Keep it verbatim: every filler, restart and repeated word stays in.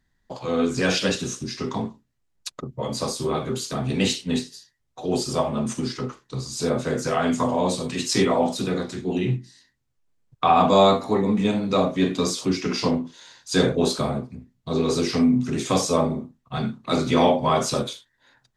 Auch äh, sehr schlechte Frühstücke. Bei uns hast du, da gibt es gar nicht, nicht, nicht große Sachen am Frühstück. Das ist sehr, fällt sehr einfach aus und ich zähle auch zu der Kategorie. Aber Kolumbien, da wird das Frühstück schon sehr groß gehalten. Also das ist schon, würde ich fast sagen, ein, also die Hauptmahlzeit.